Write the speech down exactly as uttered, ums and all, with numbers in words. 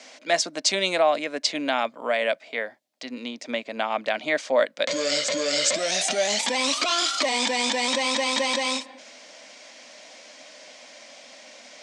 mess with the tuning at all, you have the tune knob right up here. Didn't need to make a knob down here for it, but